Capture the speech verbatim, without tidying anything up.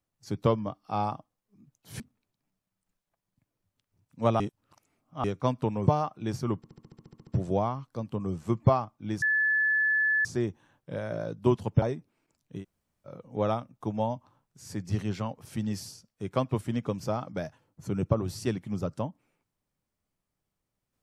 cet homme a fait. Voilà. Et quand on ne veut pas laisser le pouvoir, quand on ne veut pas laisser euh, d'autres pays, et euh, voilà comment ces dirigeants finissent. Et quand on finit comme ça, ben, ce n'est pas le ciel qui nous attend.